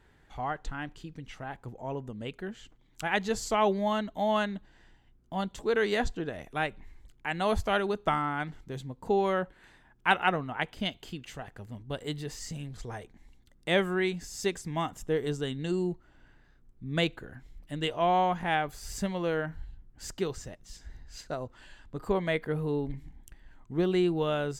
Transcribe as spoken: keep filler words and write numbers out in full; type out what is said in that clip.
hard time keeping track of all of the makers. I just saw one on on Twitter yesterday. Like, I know it started with Thon. There's McClure. I, I don't know. I can't keep track of them, but it just seems like every six months there is a new maker, and they all have similar skill sets. So McClure Maker, who really was